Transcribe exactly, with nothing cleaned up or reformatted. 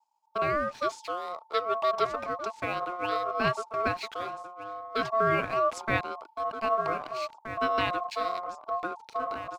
In our history, it would be difficult to find a rain less illustrious, yet more unsweated and unblemished than that of James and both kingdoms.